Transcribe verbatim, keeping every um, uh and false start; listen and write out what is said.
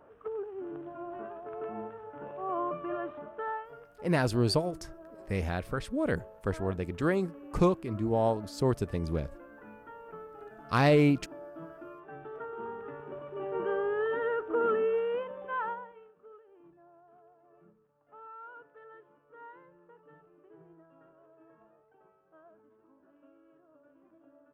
And as a result, they had fresh water. Fresh water they could drink, cook, and do all sorts of things with. I...